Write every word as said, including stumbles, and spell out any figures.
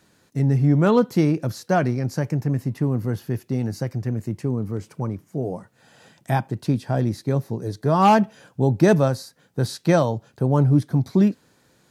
In the humility of study in Second Timothy two and verse fifteen and Second Timothy two and verse twenty-four, apt to teach, highly skillful, is God will give us the skill to one who's complete.